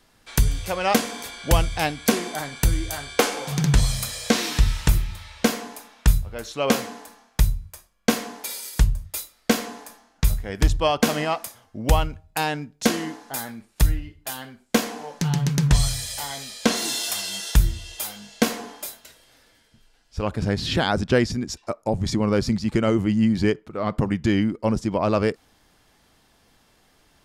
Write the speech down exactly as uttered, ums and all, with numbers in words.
Coming up, one and two and three and four. Okay, slower. Okay, this bar coming up, one and two and three and four and one and two and three and four. So like I say, shout out to Jason. It's obviously one of those things you can overuse it, but I probably do, honestly, but I love it.